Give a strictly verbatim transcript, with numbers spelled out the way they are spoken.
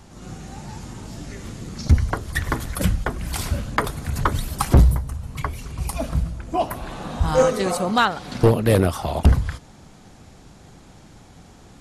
啊，这个球慢了。不，练得好。